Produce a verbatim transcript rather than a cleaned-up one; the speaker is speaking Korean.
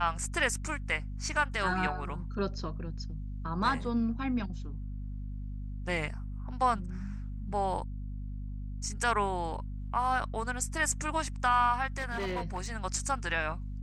스트레스 풀 때 시간 때우기용으로. 아, 그렇죠, 그렇죠. 네. 아마존 활명수. 네. 한번 음. 뭐 진짜로 아, 오늘은 스트레스 풀고 싶다 할 때는 한번 네. 보시는 거 추천드려요.